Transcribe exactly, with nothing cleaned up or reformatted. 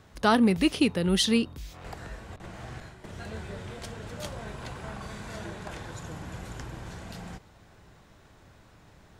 अवतार में दिखी तनुश्री।